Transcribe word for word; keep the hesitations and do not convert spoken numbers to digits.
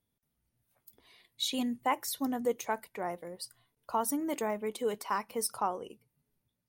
She infects one of the truck drivers, causing the driver to attack his colleague.